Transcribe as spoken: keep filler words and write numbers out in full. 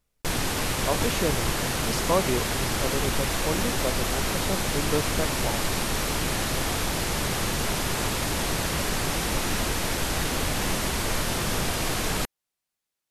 Officially, this audio is available only for the Microsoft Windows platform.